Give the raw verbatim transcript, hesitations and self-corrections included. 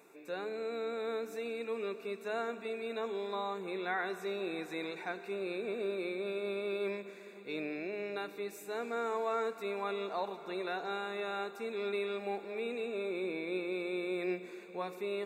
تنزيل الكتاب من الله العزيز الحكيم إن في السماوات والأرض لآيات للمؤمنين وفي